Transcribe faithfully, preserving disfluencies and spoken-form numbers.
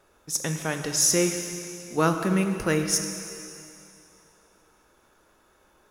and find a safe, welcoming place